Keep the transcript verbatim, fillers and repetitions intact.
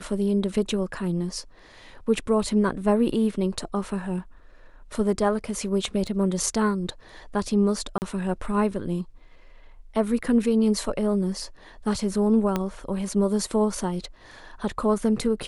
for the individual kindness which brought him that very evening to offer her, for the delicacy which made him understand that he must offer her privately every convenience for illness that his own wealth or his mother's foresight had caused them to accumulate